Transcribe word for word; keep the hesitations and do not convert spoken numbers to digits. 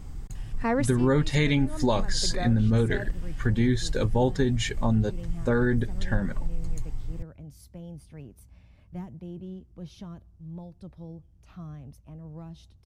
The rotating flux in the motor produced a voltage on the third terminal. That baby was shot multiple times and rushed